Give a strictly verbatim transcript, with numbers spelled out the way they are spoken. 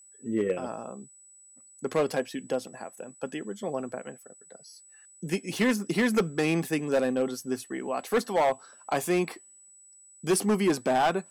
Yeah. Um, the prototype suit doesn't have them, but the original one in Batman Forever does. The, here's here's the main thing that I noticed this rewatch. First of all, I think this movie is bad